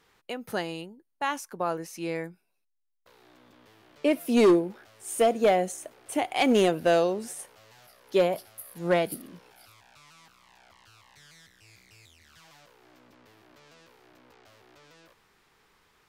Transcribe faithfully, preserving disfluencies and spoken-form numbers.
in playing basketball this year? If you said yes to any of those, get ready.